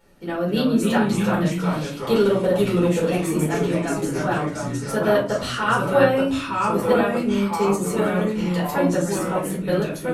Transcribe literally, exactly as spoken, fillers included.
You know, and then you start to kind of get a little bit of commercial access under your belt as well. So the, the pathway within our communities is very different, the responsibility